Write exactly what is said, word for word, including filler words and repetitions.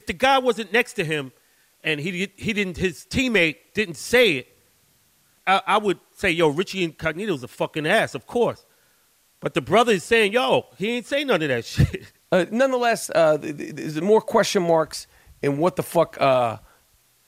the guy wasn't next to him and he he didn't his teammate didn't say it, I, I would say, yo, Richie Incognito's a fucking ass, of course. But the brother is saying, yo, he ain't say none of that shit. Uh, nonetheless, uh, there's more question marks in what the fuck uh,